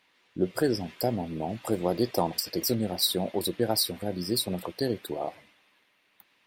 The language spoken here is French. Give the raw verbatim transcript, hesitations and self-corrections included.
Le présent amendement prévoit d'étendre cette exonération aux opérations réalisées sur notre territoire.